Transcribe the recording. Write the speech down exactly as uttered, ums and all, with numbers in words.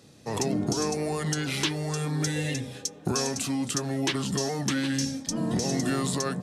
Go round one is you and me. Round two, tell me what it's gonna be. Long as I